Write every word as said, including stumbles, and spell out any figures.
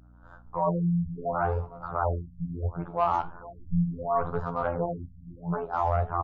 ก็อะไรใครคิดว่าไม่ทำอะไรไม่เอาอะไรครับ